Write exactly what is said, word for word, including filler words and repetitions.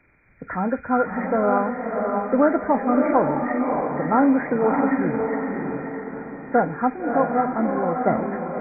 The kind of characters there are, the way the plot unfolds, the language the authors use. Then, having got that under your belt,